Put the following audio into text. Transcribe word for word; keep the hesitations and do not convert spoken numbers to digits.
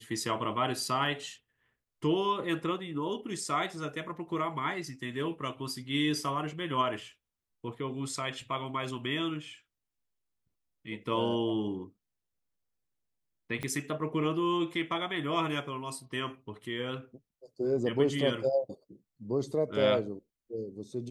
artificial para vários sites. Tô entrando em outros sites até para procurar mais, entendeu? Para conseguir salários melhores. Porque alguns sites pagam mais ou menos. É, Então, tem que sempre estar procurando quem paga melhor, né? Pelo nosso tempo, porque com certeza, tempo é boa dinheiro. estratégia, boa É. estratégia. É, Você